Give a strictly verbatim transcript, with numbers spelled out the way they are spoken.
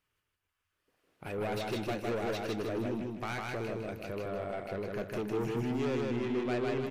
Aí eu acho que ele vai, eu acho que ele vai limpar aquela, aquela, aquela categoria ali, ele vai